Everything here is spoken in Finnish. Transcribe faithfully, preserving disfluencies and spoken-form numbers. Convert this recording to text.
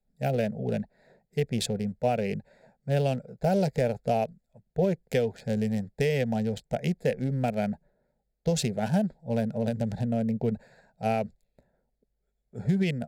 jälleen uuden episodin pariin. Meillä on tällä kertaa poikkeuksellinen teema, josta itse ymmärrän tosi vähän. Olen, olen tämmöinen noin niin kuin, ää, hyvin